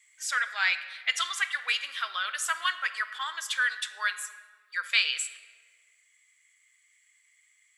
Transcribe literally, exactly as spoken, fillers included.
Sort of like, it's almost like you're waving hello to someone, but your palm is turned towards your face.